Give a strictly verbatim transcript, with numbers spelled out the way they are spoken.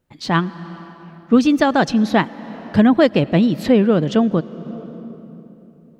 感伤，如今遭到清算，可能会给本已脆弱的中国